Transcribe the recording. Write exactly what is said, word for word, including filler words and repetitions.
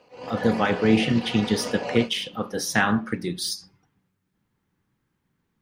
of the vibration changes the pitch of the sound produced.